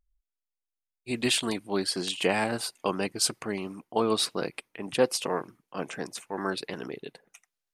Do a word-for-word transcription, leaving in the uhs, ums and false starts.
He additionally voices Jazz, Omega Supreme, Oil Slick, and Jetstorm on Transformers Animated.